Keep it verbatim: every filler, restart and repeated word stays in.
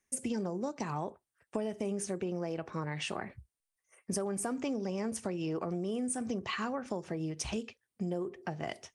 be on the lookout for the things that are being laid upon our shore. And so when something lands for you or means something powerful for you, take note of it.